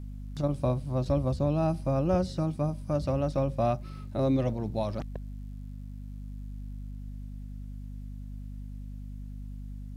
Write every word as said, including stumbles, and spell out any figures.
Sol, fa, fa, sol, fa, sol, la, fa, la, sol, fa, fa, sol, la, sol, fa. Allora me lo posa.